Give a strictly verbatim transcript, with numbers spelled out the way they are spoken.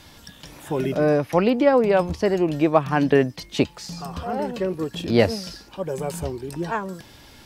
For Lydia? Uh, for Lydia, we have decided we'll give her one hundred chicks. one hundred Kenbro chicks? Yes. How does that sound, Lydia? Um,